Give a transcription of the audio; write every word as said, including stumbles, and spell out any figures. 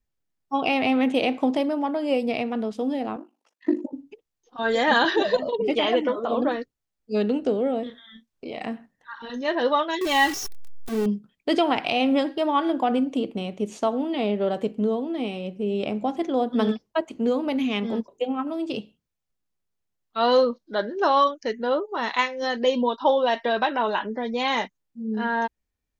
Không, em em em thì em không thấy mấy món đó ghê nha, em ăn đồ sống ghê lắm. Ồ, vậy hả? Chắc chắn Vậy thì em cũng thử tủ luôn á. rồi. Ừ, đúng tủ rồi. Ừm, ừm. Dạ. Ờ, nhớ thử món đó nha. Ừm, nói chung là em những cái món liên quan đến thịt này, thịt sống này, rồi là thịt nướng này thì em quá thích luôn. Mà nghe Ừm, nói thịt nướng bên Hàn cũng ừm. nổi tiếng lắm đúng không chị? Ừ, đỉnh luôn, thịt nướng mà ăn ờ, đi mùa thu là trời bắt đầu lạnh rồi nha. Ừm. À,